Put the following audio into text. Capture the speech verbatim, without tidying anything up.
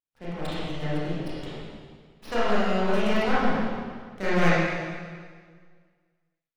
So, what do you guys want? They're like,